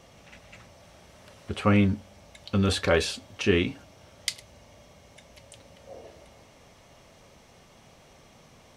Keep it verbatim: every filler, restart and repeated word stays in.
between, in this case, G